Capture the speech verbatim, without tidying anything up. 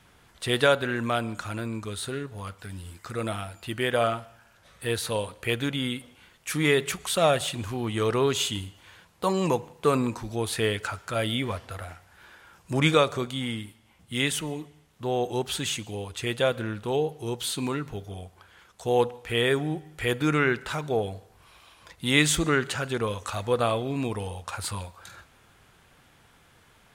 제자들만 가는 것을 보았더니 그러나 디베라에서 배들이 주의 축사하신 후 여럿이 떡 먹던 그곳에 가까이 왔더라. 무리가 거기 예수도 없으시고 제자들도 없음을 보고 곧 배우, 배들을 타고 예수를 찾으러 가버나움으로 가서